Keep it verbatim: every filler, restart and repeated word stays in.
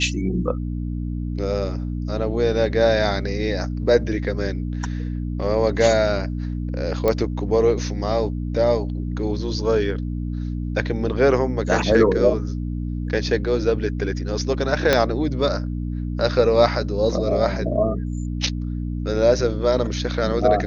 عشرين بقى. اه انا ابويا ده جه يعني ايه بدري كمان. هو جه اخواته الكبار وقفوا معاه وبتاع وجوزوه صغير، لكن من غيرهم ما ده كانش حلو ده. هيتجوز. كانش هيتجوز قبل التلاتين، اصله كان اخر عنقود بقى، اخر واحد واصغر واحد. اه. فللاسف بقى انا مش اخر عنقود، انا